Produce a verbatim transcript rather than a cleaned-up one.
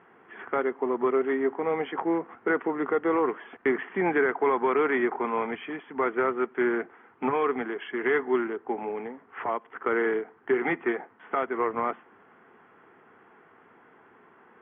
Care colaborării economice cu Republica Belarus. Extinderea colaborării economice se bazează pe normele și regulile comune, fapt care permite statelor noastre